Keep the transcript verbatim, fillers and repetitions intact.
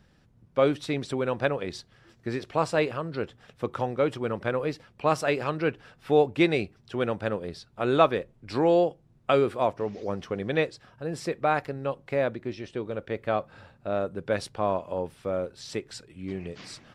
Both teams to win on penalties. Because it's plus eight hundred for Congo to win on penalties, plus eight hundred for Guinea to win on penalties. I love it. Draw over after one hundred twenty minutes, and then sit back and not care because you're still going to pick up uh, the best part of uh, six units.